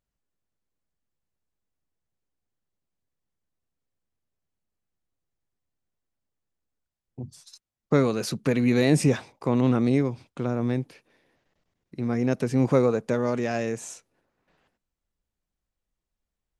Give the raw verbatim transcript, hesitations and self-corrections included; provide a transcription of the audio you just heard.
Juego de supervivencia con un amigo, claramente. Imagínate si un juego de terror ya es...